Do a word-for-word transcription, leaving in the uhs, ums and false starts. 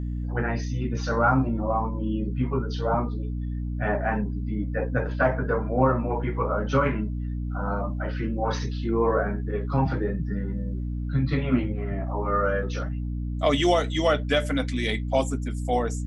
when I see the surrounding around me, the people that surround me, uh, and the, that, that the fact that there are more and more people are joining, uh, I feel more secure and uh, confident in continuing uh, our uh, journey. Oh, you are you are definitely a positive force